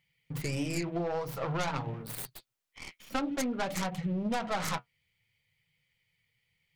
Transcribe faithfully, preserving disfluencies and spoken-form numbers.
He was aroused. Something that had never happened